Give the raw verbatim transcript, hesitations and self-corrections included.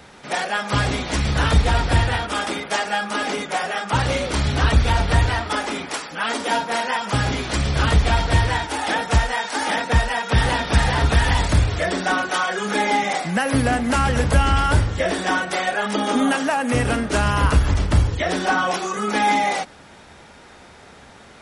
நல்ல நாளுதான் எல்லா நேரமும் நல்ல நேரம் தான் எல்லா ஊருமே